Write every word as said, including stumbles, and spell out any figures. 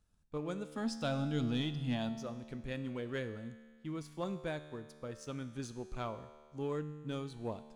But when the first islander laid hands on the companionway railing, he was flung backwards by some invisible power, Lord knows what.